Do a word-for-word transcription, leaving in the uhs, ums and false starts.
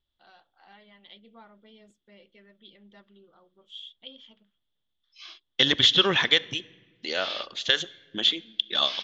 آه آه يعني اجيب عربية سباق كده، بي ام دبليو او بورش، اي حاجة. اللي بيشتروا الحاجات دي يا استاذ، ماشي، يا